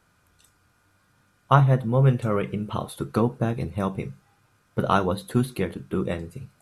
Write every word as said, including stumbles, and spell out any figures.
I had a momentary impulse to go back and help him, but I was too scared to do anything.